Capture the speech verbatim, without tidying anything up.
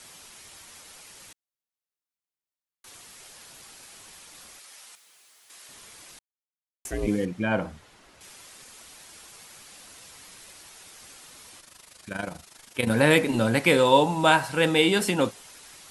A nivel, claro. Claro. Que no le, no le quedó más remedio, sino